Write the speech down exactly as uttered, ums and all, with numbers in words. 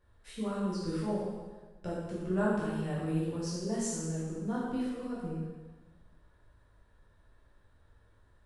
few hours before, but the blunder he had made was a lesson that would not be forgotten.